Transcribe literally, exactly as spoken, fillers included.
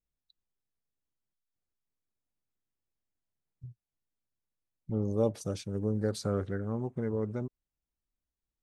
بالظبط عشان يكون جاب سبك، لكن هو ممكن يبقى قدام.